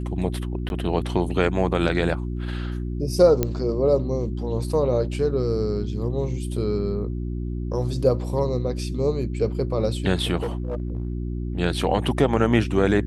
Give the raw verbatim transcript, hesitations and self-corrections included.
pour moi, tu te, tu te retrouves vraiment dans la galère. C'est ça, donc euh, voilà, moi pour l'instant à l'heure actuelle, euh, j'ai vraiment juste euh, envie d'apprendre un maximum et puis après par la suite, Bien pourquoi sûr, pas. bien sûr. En tout cas, mon ami, je dois aller